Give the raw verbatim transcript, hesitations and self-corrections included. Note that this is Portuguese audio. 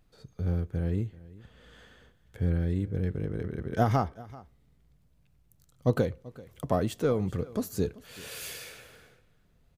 Uh, peraí. Peraí, peraí, peraí, peraí, peraí. Ahá! Ok. Opa, isto é um... Posso dizer?